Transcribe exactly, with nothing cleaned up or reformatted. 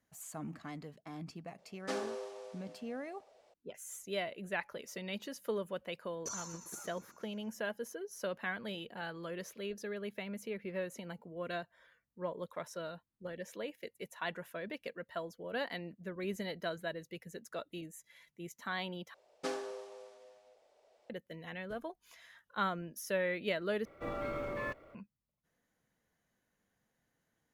some kind of antibacterial material. Yes, yeah, exactly. So nature's full of what they call um, self-cleaning surfaces. So apparently uh, lotus leaves are really famous here. If you've ever seen like water roll across a lotus leaf, it, it's hydrophobic, it repels water. And the reason it does that is because it's got these these tiny, tiny at the nano level. Um, so yeah, lotus...